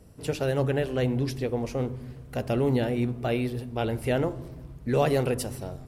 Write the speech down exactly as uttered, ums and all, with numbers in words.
Dichosa de no tener la industria como son Cataluña y País Valenciano, lo hayan rechazado.